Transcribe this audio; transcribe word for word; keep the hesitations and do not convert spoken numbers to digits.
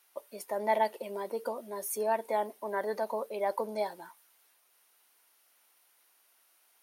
estandarrak emateko nazioartean onartutako erakundea da.